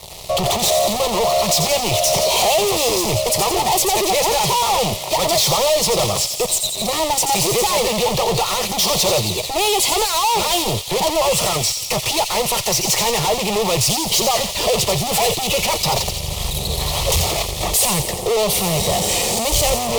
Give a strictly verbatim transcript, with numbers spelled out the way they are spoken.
Du tust immer noch, als wäre nichts. Hey, jetzt komm doch erstmal wieder runter. Ja, weil die schwanger ist oder was? Jetzt, ja, lass mal gut sein. Denn die unter, unter Artenschutz oder wie? Nee, jetzt hör mal auf. Nein, hör nur auf, Franz. Kapier einfach, das ist keine Heilige, nur weil sie ein Kind kriegt und es bei dir vielleicht nicht geklappt hat. Zack, Ohrfeige. Mich haben die